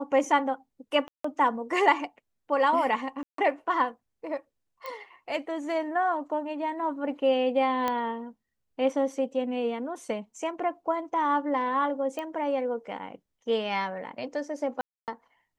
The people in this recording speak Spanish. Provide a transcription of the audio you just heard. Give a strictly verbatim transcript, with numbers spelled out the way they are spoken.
pensando, ¿qué preguntamos? ¿Qué la, por la hora? Por el pan. Entonces, no, con ella no, porque ella, eso sí tiene ella, no sé, siempre cuenta, habla algo, siempre hay algo que, que hablar. Entonces se pasa